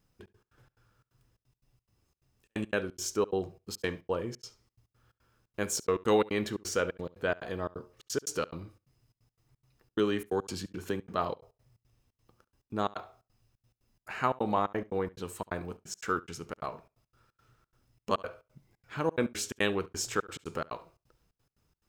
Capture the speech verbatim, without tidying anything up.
and yet it's still the same place. And so going into a setting like that in our system really forces you to think about not how am I going to define what this church is about, but how do I understand what this church is about?